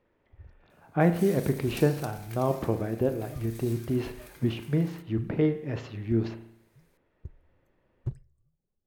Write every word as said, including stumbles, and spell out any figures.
I T applications are now provided like utilities, which means you pay as you use.